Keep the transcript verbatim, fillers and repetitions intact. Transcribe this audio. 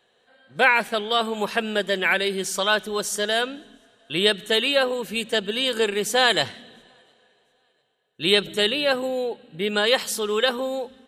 بعث الله محمدًا عليه الصلاة والسلام ليبتليه في تبليغ الرسالة، ليبتليه بما يحصل له